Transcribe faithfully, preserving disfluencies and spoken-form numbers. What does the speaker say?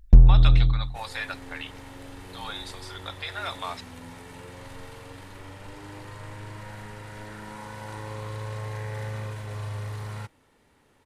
まあ、あとは曲の構成だったりどう演奏するかっていうのがまあ